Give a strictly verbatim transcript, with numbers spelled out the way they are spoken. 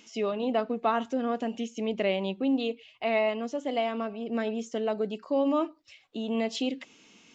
da cui partono tantissimi treni. Quindi, ehm, non so se lei ha ma vi mai visto il lago di Como, in circa